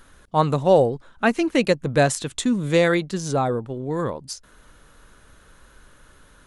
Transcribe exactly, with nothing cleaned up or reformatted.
On the whole, I think they get the best of two very desirable worlds.